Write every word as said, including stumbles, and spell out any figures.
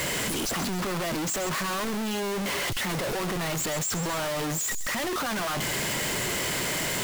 I think we're ready. So how we tried to organize this was kind of chronological.